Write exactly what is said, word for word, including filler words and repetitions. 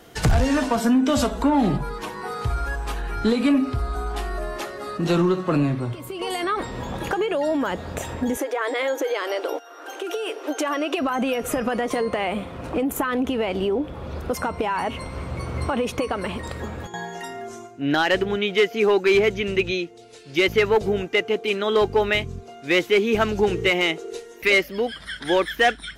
अरे मैं पसंद तो सबको हूँ, लेकिन जरूरत पड़ने पर किसी के लिए ना कभी रो मत। जिसे जाना है उसे जाने दो, क्योंकि जाने के बाद ही अक्सर पता चलता है इंसान की वैल्यू, उसका प्यार और रिश्ते का महत्व। नारद मुनि जैसी हो गई है जिंदगी। जैसे वो घूमते थे तीनों लोकों में, वैसे ही हम घूमते हैं फेसबुक, व्हाट्सएप